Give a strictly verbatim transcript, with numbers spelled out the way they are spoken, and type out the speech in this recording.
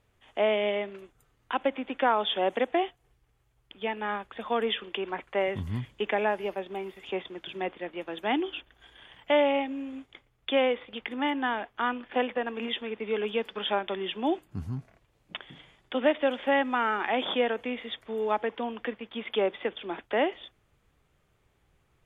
ε, απαιτητικά όσο έπρεπε, για να ξεχωρίσουν και οι μαθητές mm-hmm. οι καλά διαβασμένοι σε σχέση με τους μέτρια διαβασμένους. Ε, και συγκεκριμένα, αν θέλετε να μιλήσουμε για τη βιολογία του προσανατολισμού, mm-hmm. το δεύτερο θέμα έχει ερωτήσεις που απαιτούν κριτική σκέψη από τους μαθητές.